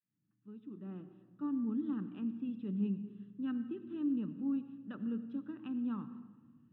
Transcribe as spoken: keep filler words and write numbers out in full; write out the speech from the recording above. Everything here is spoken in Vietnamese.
Với chủ đề Con muốn làm em xê truyền hình nhằm tiếp thêm niềm vui, động lực cho các em nhỏ